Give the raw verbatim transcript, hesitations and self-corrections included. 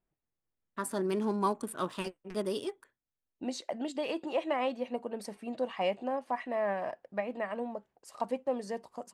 حصل منهم موقف او حاجة ضايقك؟ مش مش ضايقتني، احنا عادي، احنا كنا مسافرين طول حياتنا، فاحنا بعيدنا عنهم، ما- ثقافتنا مش زي ثق-